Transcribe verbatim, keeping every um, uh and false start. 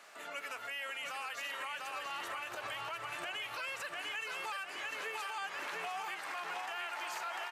Look at the fear in his eyes. He rides to the last one. It's a big one. And he clears it. And he's won. And he's won. Oh, he's mum and dad will be so